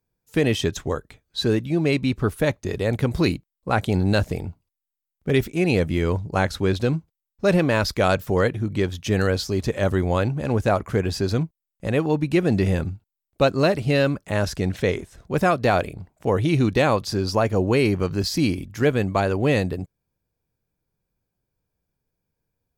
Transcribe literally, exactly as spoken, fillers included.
finish its work, so that you may be perfected and complete, lacking in nothing. But if any of you lacks wisdom, let him ask God for it, who gives generously to everyone and without criticism, and it will be given to him. But let him ask in faith, without doubting, for he who doubts is like a wave of the sea, driven by the wind and